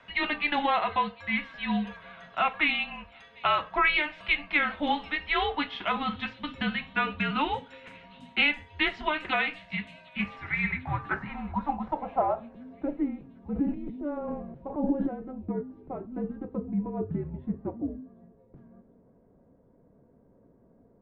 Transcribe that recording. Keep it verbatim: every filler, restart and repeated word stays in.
video na ginawa about this, yung aking uh, Korean skincare haul video, which I will just put the link down below. And this one, guys, it is really good. As in, gustong-gusto ko siya kasi madali siya makawala ng dark spot, lalo na pag may mga blemishes ako.